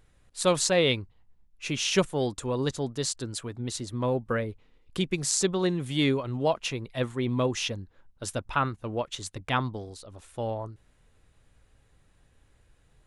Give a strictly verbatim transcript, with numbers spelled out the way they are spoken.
So saying, she shuffled to a little distance with Missus Mowbray, keeping Sybil in view and watching every motion, as the panther watches the gambols of a fawn.